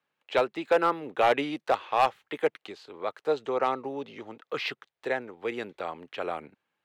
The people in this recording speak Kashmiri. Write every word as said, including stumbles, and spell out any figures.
چلتی کا نام گاڑی تہٕ ہاف ٹکٹ کِس وقتس دوران روٗد یِہُنٛد عشق ترٛٮ۪ن ؤرۍ یَن تام چلان۔